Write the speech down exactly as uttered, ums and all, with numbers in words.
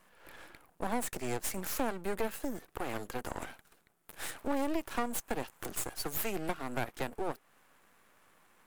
Och han skrev sin självbiografi på äldre dagar. Och enligt hans berättelse så ville han verkligen åt